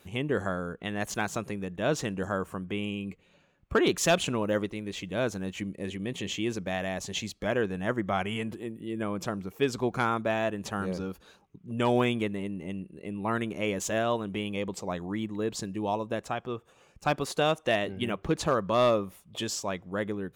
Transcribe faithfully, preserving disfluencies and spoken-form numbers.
hinder her, and that's not something that does hinder her from being pretty exceptional at everything that she does. And as you as you mentioned, she is a badass, and she's better than everybody in, in you know, in terms of physical combat, in terms yeah. of knowing and, and and and learning A S L and being able to like read lips and do all of that type of type of stuff that mm-hmm. you know puts her above just like regular